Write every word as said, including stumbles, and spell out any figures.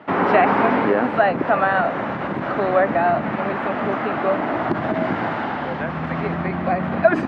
Jackson. Yeah. It's like come out, cool workout, meet some cool people. To get big biceps.